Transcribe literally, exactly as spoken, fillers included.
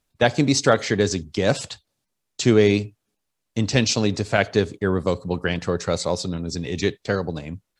that can be structured as a gift to a intentionally defective, irrevocable grantor trust, also known as an I J T, terrible name.